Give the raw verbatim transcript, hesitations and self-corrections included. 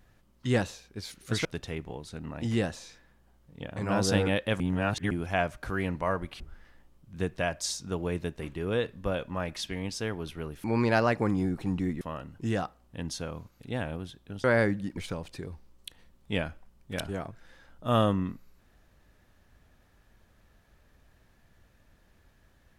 Yes, it's for sure. The tables and like yes, yeah. I'm and not saying the, every master you have Korean barbecue that that's the way that they do it, but my experience there was really fun. Well, I mean, I like when you can do your fun. Yeah, and so yeah, it was. It was. Try to get yourself too. Yeah, yeah, yeah. Um.